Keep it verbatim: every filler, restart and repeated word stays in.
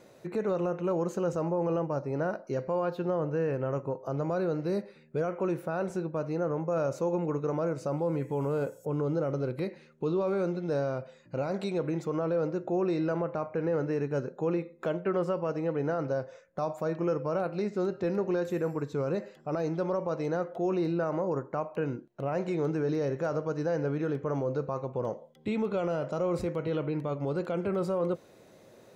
Cricket வரலாற்றில் ஒரு சில சம்பவங்கள்லாம் பார்த்தீங்கன்னா எப்போவாச்சும் தான் வந்து நடக்கும். அந்த மாதிரி வந்து விராட் கோலி ஃபேன்ஸுக்கு பார்த்தீங்கன்னா ரொம்ப சோகம் கொடுக்குற மாதிரி ஒரு சம்பவம் இப்போ ஒன்று ஒன்று வந்து நடந்திருக்கு. பொதுவாகவே வந்து இந்த ரேங்கிங் அப்படின்னு சொன்னாலே வந்து கோலி இல்லாமல் டாப் டென்னே வந்து இருக்காது. கோலி கண்டினியூஸாக பார்த்தீங்க அப்படின்னா அந்த டாப் ஃபைவ்க்குள்ளே இருப்பார், அட்லீஸ்ட் வந்து டென்னுக்குள்ளேயாச்சும் இடம் பிடிச்சிவார். ஆனால் இந்த முறை பார்த்தீங்கன்னா கோலி இல்லாமல் ஒரு டாப் டென் ரேங்கிங் வந்து வெளியாயிருக்கு. அதை பற்றி தான் இந்த வீடியோவில் இப்போ நம்ம வந்து பார்க்க போகிறோம். டீமுக்கான தரவரிசை பட்டியல் அப்படின்னு பார்க்கும்போது கண்டினியூஸாக வந்து